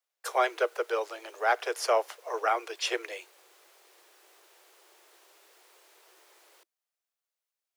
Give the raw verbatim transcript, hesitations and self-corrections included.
climbed up the building and wrapped itself around the chimney.